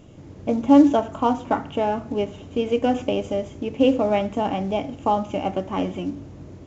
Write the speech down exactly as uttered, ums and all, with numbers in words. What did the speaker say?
in terms of cost structure with physical spaces you pay for rental and that forms your advertising